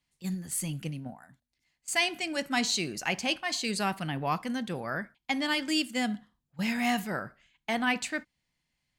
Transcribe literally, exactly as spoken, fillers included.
in the sink anymore. Same thing with my shoes. I take my shoes off when I walk in the door, and then I leave them wherever, and I trip.